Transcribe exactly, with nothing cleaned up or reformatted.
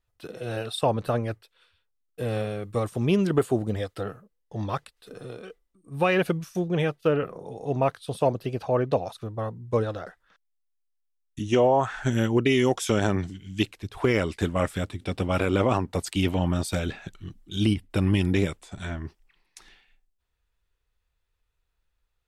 eh, Sametinget eh, bör få mindre befogenheter och makt. Eh, vad är det för befogenheter och makt som Sametinget har idag? Ska vi bara börja där? Ja, och det är ju också en viktigt skäl till varför jag tyckte att det var relevant att skriva om en så här liten myndighet.